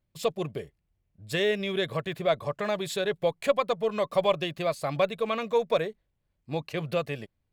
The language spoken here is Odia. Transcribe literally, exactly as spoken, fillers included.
ବର୍ଷ ପୂର୍ବେ ଜେ.ଏନ୍.ୟୁ.ରେ ଘଟିଥିବା ଘଟଣା ବିଷୟରେ ପକ୍ଷପାତପୂର୍ଣ୍ଣ ଖବର ଦେଇଥିବା ସାମ୍ବାଦିକମାନଙ୍କ ଉପରେ ମୁଁ କ୍ଷୁବ୍ଧ ଥିଲି।